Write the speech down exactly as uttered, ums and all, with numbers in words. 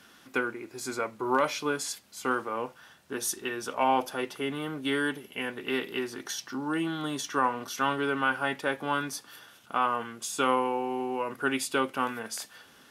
thirty. This is a brushless servo. This is all titanium geared, and it is extremely strong, stronger than my high-tech ones. Um, so I'm pretty stoked on this.